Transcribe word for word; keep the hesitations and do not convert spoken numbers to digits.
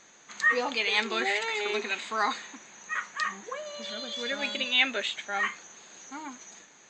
We all get ambushed because we're looking at a frog. What are we getting ambushed from? Oh.